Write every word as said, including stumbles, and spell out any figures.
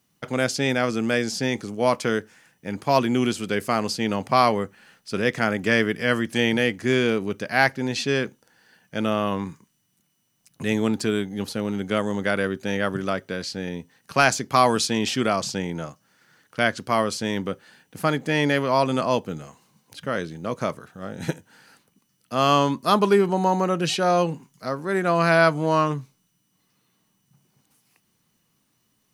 When that scene, that was an amazing scene because Walter and Paulie knew this was their final scene on Power, so they kind of gave it everything they could with the acting and shit. And um, then went into the, you know what I'm saying, went in the gun room and got everything. I really liked that scene. Classic Power scene, shootout scene though. Classic Power scene, but the funny thing, they were all in the open though. It's crazy, no cover, right? um, unbelievable moment of the show. I really don't have one.